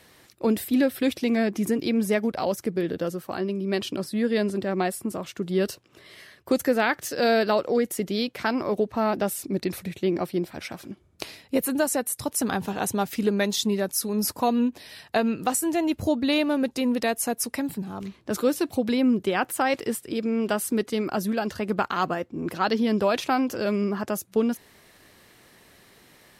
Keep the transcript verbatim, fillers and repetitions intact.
Und viele Flüchtlinge, die sind eben sehr gut ausgebildet. Also vor allen Dingen die Menschen aus Syrien sind ja meistens auch studiert. Kurz gesagt, äh, laut O E C D kann Europa das mit den Flüchtlingen auf jeden Fall schaffen. Jetzt sind das jetzt trotzdem einfach erstmal viele Menschen, die da zu uns kommen. Ähm, was sind denn die Probleme, mit denen wir derzeit zu kämpfen haben? Das größte Problem derzeit ist eben das mit dem Asylanträge bearbeiten. Gerade hier in Deutschland ähm, hat das Bundes